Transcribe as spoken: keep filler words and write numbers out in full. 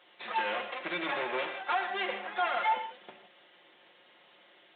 진짜요? 그 정도로 더워요?